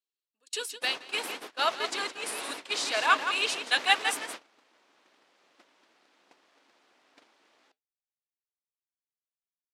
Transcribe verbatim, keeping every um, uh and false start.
بہٕ چھُس بینک کِس قابلہِ جٲتی سود کہِ شرح پیش نہ کرنس